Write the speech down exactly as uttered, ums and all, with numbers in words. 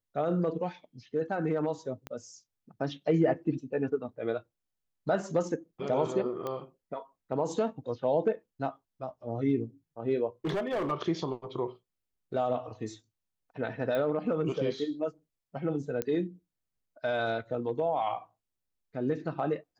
كمان مطروح مشكلتها ان هي مصيف بس، ما فيهاش اي اكتيفيتي تانية تقدر تعملها. بس بس اه كمصيف، اه. ك- كمصيف وكشواطئ، لا لا رهيبه، رهيبه. غالية ولا رخيصة مطروح؟ لا لا رخيصه. احنا احنا تقريبا رحنا من رخيص. سنتين بس. رحنا من سنتين. آه كان الموضوع كلفنا حوالي